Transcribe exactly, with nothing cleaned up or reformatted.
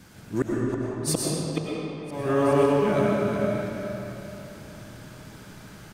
Re-